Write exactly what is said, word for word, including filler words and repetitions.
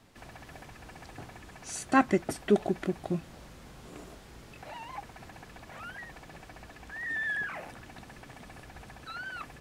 Stop it, Tukupuku.